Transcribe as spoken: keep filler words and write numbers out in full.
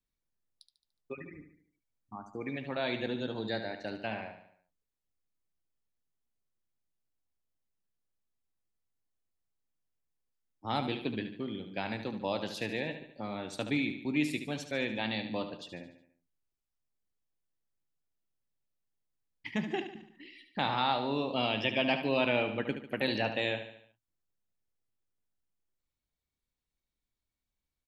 Story. हाँ, story में थोड़ा इधर उधर हो जाता है, चलता है। हाँ बिल्कुल बिल्कुल, गाने तो बहुत अच्छे थे। अ, सभी पूरी सीक्वेंस के गाने बहुत अच्छे हैं। हाँ, वो अ, जग्गा डाकू और बटुक पटेल जाते हैं।